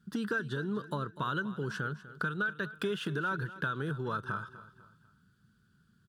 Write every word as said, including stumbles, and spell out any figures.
मूर्ति का जन्म और पालन पोषण कर्नाटक के शिदलाघट्टा में हुआ था।